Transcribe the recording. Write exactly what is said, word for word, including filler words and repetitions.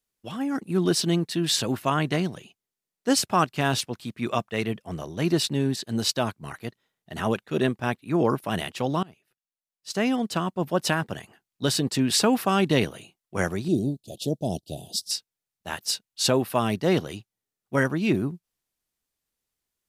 why aren't you listening to SoFi Daily? This podcast will keep you updated on the latest news in the stock market and how it could impact your financial life. Stay on top of what's happening. Listen to SoFi Daily wherever you get your podcasts. That's SoFi Daily wherever you